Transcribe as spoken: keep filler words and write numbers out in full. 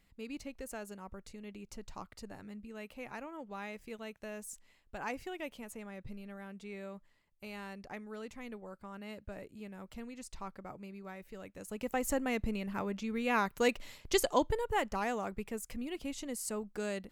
maybe take this as an opportunity to talk to them and be like, hey, I don't know why I feel like this, but I feel like I can't say my opinion around you. And I'm really trying to work on it, but, you know, can we just talk about maybe why I feel like this? Like, if I said my opinion, how would you react? Like, just open up that dialogue, because communication is so good